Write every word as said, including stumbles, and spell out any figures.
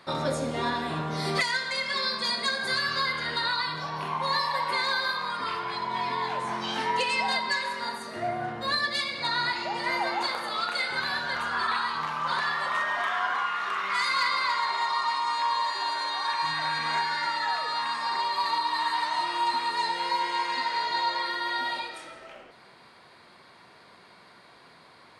For tonight, help me move and no time like tonight. One down, open my eyes. Give the best ones morning light. There's a best song in love for tonight.